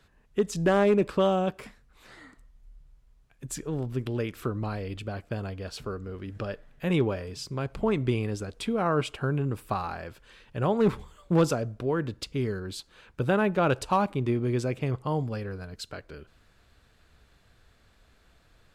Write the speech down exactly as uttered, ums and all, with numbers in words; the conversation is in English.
It's nine o'clock. It's a little bit late for my age back then, I guess, for a movie. But anyways, my point being is that two hours turned into five, and only was I bored to tears, but then I got a talking to because I came home later than expected.